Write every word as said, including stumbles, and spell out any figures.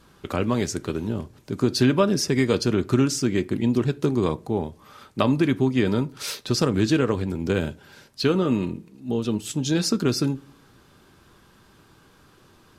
갈망했었거든요. 그 절반의 세계가 저를 글을 쓰게끔 인도를 했던 것 같고 남들이 보기에는 저 사람 왜 저래라고 했는데 저는 뭐 좀 순진해서 그랬은